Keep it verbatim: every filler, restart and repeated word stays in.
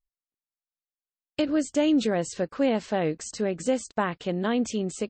It was dangerous for queer folks to exist back in nineteen sixty-four.